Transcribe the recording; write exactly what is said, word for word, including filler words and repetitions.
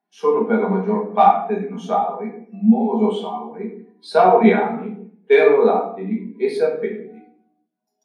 sono per la maggior parte dinosauri, mosasauri, sauriani, pterodattili e serpenti.